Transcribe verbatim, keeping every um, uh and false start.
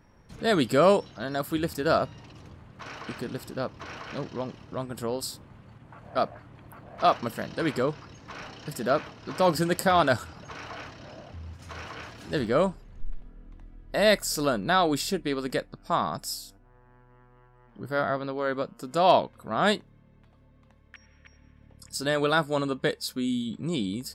There we go. And now if we lift it up, we could lift it up. No, wrong, wrong controls. Up. Up, my friend. There we go. Lift it up. The dog's in the car now. There we go. Excellent. Now we should be able to get the parts without having to worry about the dog, right? So then we'll have one of the bits we need